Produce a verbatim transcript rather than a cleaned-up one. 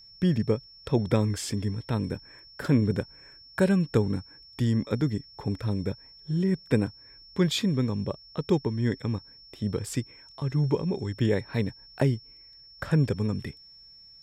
ꯄꯤꯔꯤꯕ ꯊꯧꯗꯥꯡꯁꯤꯡꯒꯤ ꯃꯇꯥꯡꯗ ꯈꯟꯕꯗ ꯀꯔꯝ ꯇꯧꯅ ꯇꯤꯝ ꯑꯗꯨꯒꯤ ꯈꯣꯡꯊꯥꯡꯗ ꯂꯦꯞꯇꯅ ꯄꯨꯟꯁꯤꯟꯕ ꯉꯝꯕ ꯑꯇꯣꯞꯄ ꯃꯤꯑꯣꯏ ꯑꯃ ꯊꯤꯕ ꯑꯁꯤ ꯑꯔꯨꯕ ꯑꯃ ꯑꯣꯏꯕ ꯌꯥꯏ ꯍꯥꯏꯅ ꯑꯩ ꯈꯟꯗꯕ ꯉꯝꯗꯦ ꯫